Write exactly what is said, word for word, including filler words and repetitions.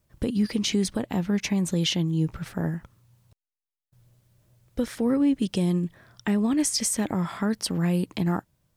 but you can choose whatever translation you prefer. Before we begin, I want us to set our hearts right and our